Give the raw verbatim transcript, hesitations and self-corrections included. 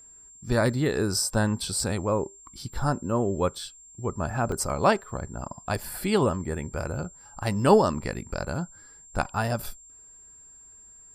The idea is then to say, well, he can't know what, what my habits are like right now. I feel I'm getting better. I know I'm getting better. That I have